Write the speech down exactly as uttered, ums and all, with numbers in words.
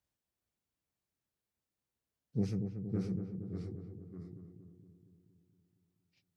Mmh mh. Mmh mh. Mmh mh.